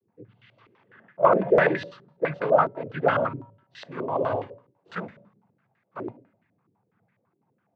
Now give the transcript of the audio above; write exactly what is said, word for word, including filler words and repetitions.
All right, guys. Thanks a lot. Thank you, Don. See you all.